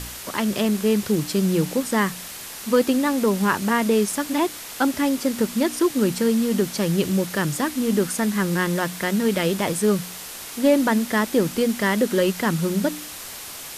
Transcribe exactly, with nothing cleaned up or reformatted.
của anh em game thủ trên nhiều quốc gia. Với tính năng đồ họa ba D sắc nét, âm thanh chân thực nhất giúp người chơi như được trải nghiệm một cảm giác như được săn hàng ngàn loạt cá nơi đáy đại dương. Game bắn cá Tiểu Tiên Cá được lấy cảm hứng bất